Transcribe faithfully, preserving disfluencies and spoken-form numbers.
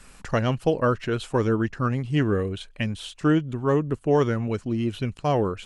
triumphal arches for their returning heroes, and strewed the road before them with leaves and flowers.